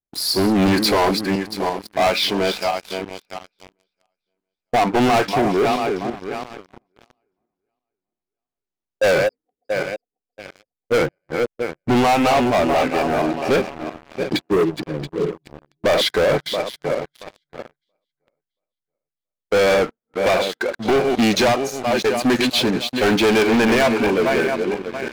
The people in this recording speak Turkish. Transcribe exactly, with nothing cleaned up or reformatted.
Newton, Arşimet. Tamam, bunlar kimdir? Evet, evet, evet, evet, evet. Bunlar ne yaparlar genellikle? Başka, başka, ee, başka. Bu icat etmek için öncelerinde ne yapmaları gerekiyor?